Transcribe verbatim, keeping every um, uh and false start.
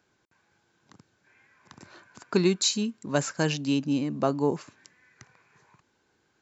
включи восхождение богов